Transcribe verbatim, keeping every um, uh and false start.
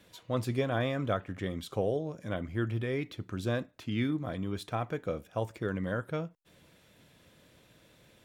Once again, I am Doctor James Cole, and I'm here today to present to you my newest topic of healthcare in America.